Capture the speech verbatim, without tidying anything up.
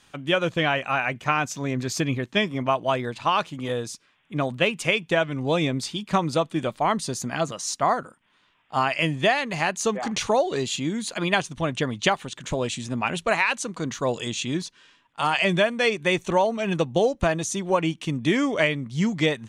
The other thing I, I constantly am just sitting here thinking about while you're talking is, you know, they take Devin Williams. He comes up through the farm system as a starter. Uh, and then had some yeah. control issues. I mean, not to the point of Jeremy Jeffress control issues in the minors, but had some control issues. Uh, and then they they throw him into the bullpen to see what he can do, and you get